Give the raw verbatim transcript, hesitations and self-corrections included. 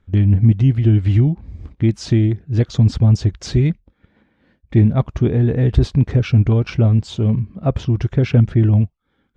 Den Medieval View G C sechsundzwanzig C, den aktuell ältesten Cache in Deutschland, äh, absolute Cache-Empfehlung.